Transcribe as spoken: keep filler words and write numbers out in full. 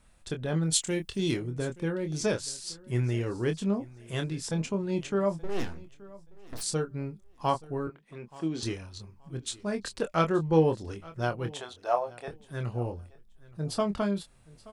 to demonstrate to you that there exists in the original and essential nature of man a certain awkward enthusiasm which likes to utter boldly that which is delicate and holy, and sometimes